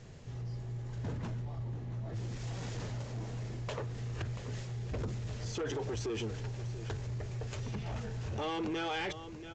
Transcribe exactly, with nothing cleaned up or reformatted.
Surgical precision. Um, now, actually.